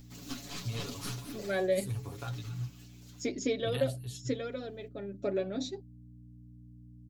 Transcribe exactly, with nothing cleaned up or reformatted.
Miedo. Vale. Es importante, ¿no? Si, si, logro, Miras, es- si logro dormir con, por la noche,